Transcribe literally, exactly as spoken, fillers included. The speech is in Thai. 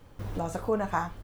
รอสักครู่นะคะ